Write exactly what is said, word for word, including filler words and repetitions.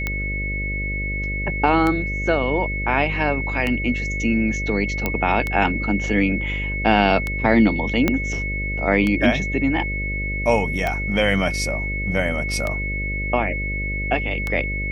Um, so I have quite an interesting story to talk about, um, considering uh, paranormal things. Are you Okay. interested in that? Oh, yeah, very much so. Very much so. All right. Okay, great.